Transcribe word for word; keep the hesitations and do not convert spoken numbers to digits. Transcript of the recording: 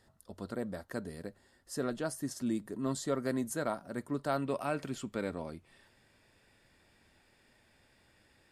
o potrebbe accadere se la Justice League non si organizzerà reclutando altri supereroi.